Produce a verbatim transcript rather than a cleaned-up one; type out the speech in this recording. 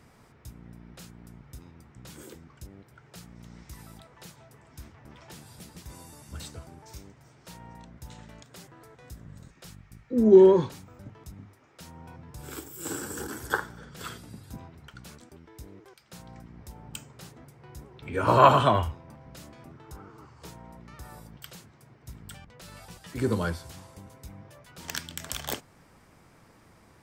맛있다. 우와. 이야. 이게 더 맛있어.